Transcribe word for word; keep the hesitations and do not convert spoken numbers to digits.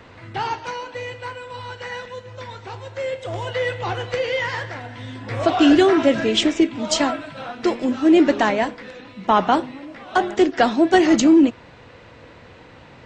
फकीरों और दरवेशों से पूछा तो उन्होंने बताया, बाबा अब दरगाहों पर हजूम नहीं